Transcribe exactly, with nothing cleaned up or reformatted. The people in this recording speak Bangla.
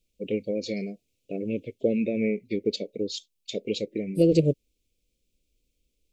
হোটেল পাওয়া যায় না, তার মধ্যে কম দামে যেহেতু ছাত্র ছাত্রছাত্রী আমরা।